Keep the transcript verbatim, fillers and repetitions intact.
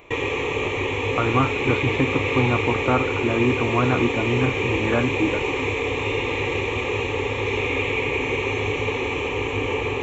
Además, los insectos pueden aportar a la dieta humana vitaminas, minerales y grasas.